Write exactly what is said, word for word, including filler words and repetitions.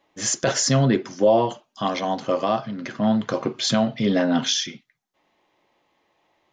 dispersion des pouvoirs engendrera une grande corruption et l'anarchie.